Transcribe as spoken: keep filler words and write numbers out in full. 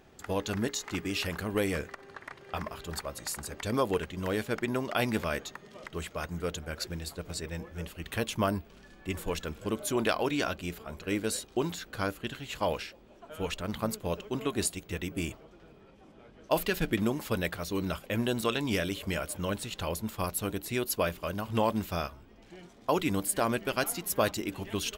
Transporte mit D B Schenker Rail. Am achtundzwanzigsten September wurde die neue Verbindung eingeweiht durch Baden-Württembergs Ministerpräsidenten Winfried Kretschmann, den Vorstand Produktion der Audi A G Frank Dreves und Karl Friedrich Rausch, Vorstand Transport und Logistik der D B. Auf der Verbindung von Neckarsulm nach Emden sollen jährlich mehr als neunzigtausend Fahrzeuge C O zwei frei nach Norden fahren. Audi nutzt damit bereits die zweite EcoPlus